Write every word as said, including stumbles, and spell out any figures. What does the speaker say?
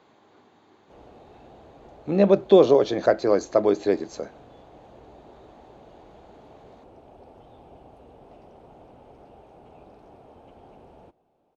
Мне бы тоже очень хотелось с тобой встретиться.